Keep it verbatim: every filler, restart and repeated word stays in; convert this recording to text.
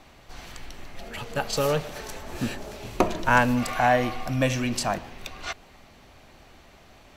Drop that, sorry. And a, a measuring tape.